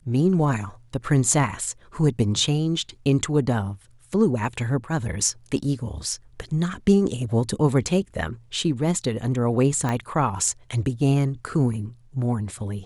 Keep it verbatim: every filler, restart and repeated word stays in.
Meanwhile, the princess, who had been changed into a dove, flew after her brothers, the eagles, but not being able to overtake them, she rested under a wayside cross and began cooing mournfully.